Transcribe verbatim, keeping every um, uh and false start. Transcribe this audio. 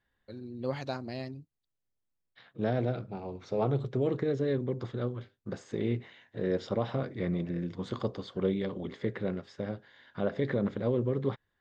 الواحد أعمى يعني. لا لا، ما هو بصراحة أنا كنت برضه كده زيك برضه في الأول، بس إيه، آه، بصراحة يعني الموسيقى التصويرية والفكرة نفسها. على فكرة أنا في الأول برضه